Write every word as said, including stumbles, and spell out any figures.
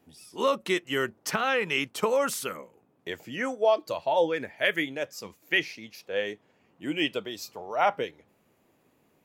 Look at your tiny torso. If you want to haul in heavy nets of fish each day, you need to be strapping.